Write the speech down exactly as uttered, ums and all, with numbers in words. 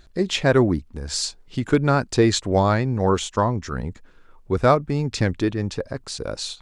H had a weakness. He could not taste wine nor strong drink without being tempted into excess.